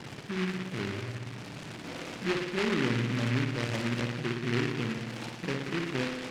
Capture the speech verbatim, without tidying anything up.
The Australian Mammillaria Association says it was